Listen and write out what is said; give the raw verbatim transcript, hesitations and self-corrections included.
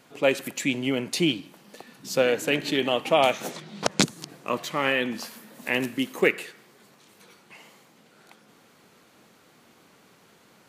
place between you and tea. So thank you, and I'll try I'll try and and be quick.